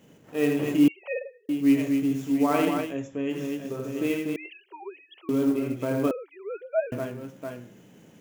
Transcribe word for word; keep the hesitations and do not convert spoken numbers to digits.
and he with his wife experienced the same in private time.